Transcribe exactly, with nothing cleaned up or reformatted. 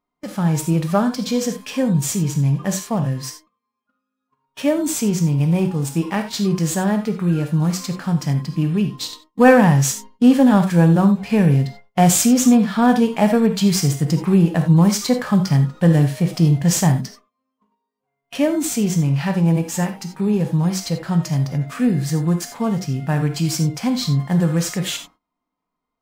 Identifies the advantages of kiln seasoning as follows. Kiln seasoning enables the actually desired degree of moisture content to be reached, whereas, even after a long period, air seasoning hardly ever reduces the degree of moisture content below fifteen percent. Kiln seasoning having an exact degree of moisture content improves a wood's quality by reducing tension and the risk of sh